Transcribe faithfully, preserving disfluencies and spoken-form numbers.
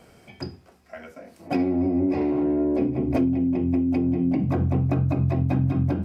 kind of thing.